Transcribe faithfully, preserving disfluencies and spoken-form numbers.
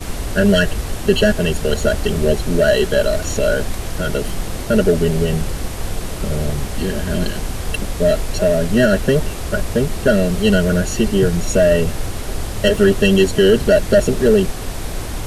And like, the Japanese voice acting was way better, so kind of kind of a win-win. Um, yeah, hell yeah. But uh, yeah, I think I think um, you know, when I sit here and say everything is good, that doesn't really